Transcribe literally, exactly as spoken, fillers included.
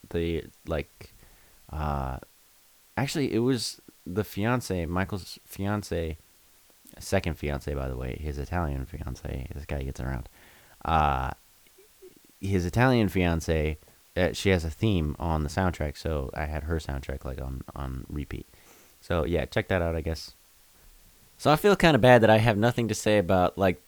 the like, uh, actually it was the fiance, Michael's fiance, second fiance by the way, his Italian fiance. This guy gets around. Uh, his Italian fiance. Uh, she has a theme on the soundtrack, so I had her soundtrack like on, on repeat. So yeah, check that out, I guess. So I feel kind of bad that I have nothing to say about like